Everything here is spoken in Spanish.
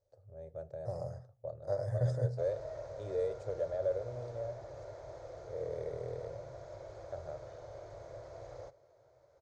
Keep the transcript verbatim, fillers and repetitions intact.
Entonces me di cuenta que no, no estás jugando. Cuando empecé, y de hecho llamé a la aerolínea. Eh, ajá.